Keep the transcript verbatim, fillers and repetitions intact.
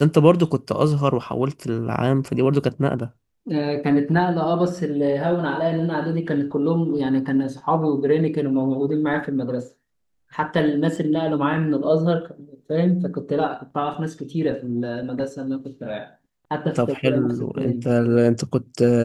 انت برضو كنت ازهر وحولت العام، فدي برضو كانت نقلة. آه، كانت نقلة. اه بس اللي هون عليا ان انا اعدادي كانت كلهم يعني كان اصحابي وجيراني كانوا موجودين معايا في المدرسة. حتى الناس اللي نقلوا معايا من الازهر كانوا- فاهم، فكنت لا كنت اعرف ناس كتيرة في المدرسة اللي انا كنت رايحها. حتى في طب التربية نفس حلو. انت الكلام. انت كنت